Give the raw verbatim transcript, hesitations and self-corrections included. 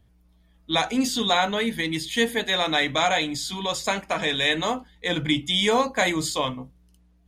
La insulanoj venis ĉefe de la najbara insulo Sankta Heleno, el Britio kaj Usono.